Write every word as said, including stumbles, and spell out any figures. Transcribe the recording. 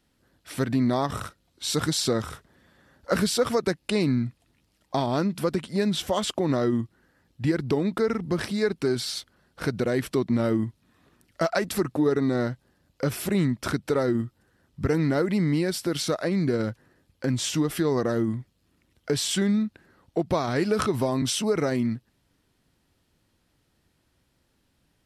vir die nag se gesig, 'n gesig wat ek ken, 'n hand wat ek eens vas kon hou, deur donker begeertes gedryf tot nou, 'n uitverkorene, 'n vriend getrou, bring nou die meester se einde in soveel rou, 'n soen op 'n heilige wang so rein,